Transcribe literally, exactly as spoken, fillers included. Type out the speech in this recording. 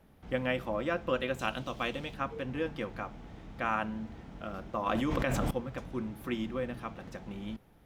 ยังไงขออนุญาตเปิดเอกสารอันต่อไปได้ไหมครับเป็นเรื่องเกี่ยวกับการต่ออายุประกันสังคมให้กับคุณฟรีด้วยนะครับหลังจากนี้